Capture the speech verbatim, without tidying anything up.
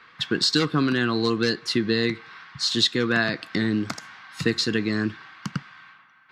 but still coming in a little bit too big. Let's just go back and fix it again.